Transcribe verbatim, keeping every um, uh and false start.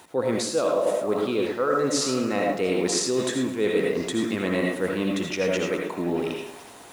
For himself, what he had heard and seen that day was still too vivid and too imminent for him to judge of it coolly.